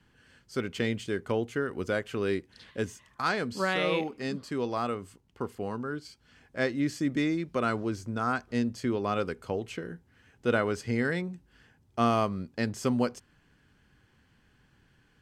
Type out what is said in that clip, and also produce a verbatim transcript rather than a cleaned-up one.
sort of change their culture was actually, as I am right. so into a lot of performers at U C B, but I was not into a lot of the culture that I was hearing, um, and somewhat